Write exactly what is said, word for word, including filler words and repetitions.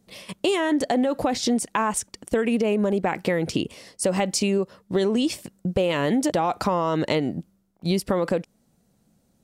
and a no questions asked thirty day money back guarantee. So head to relief band dot com and use promo code